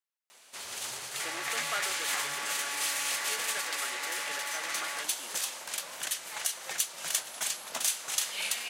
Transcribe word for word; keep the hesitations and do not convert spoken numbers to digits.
Como son patos de pareja tienden a permanecer en las aguas más tranquilas.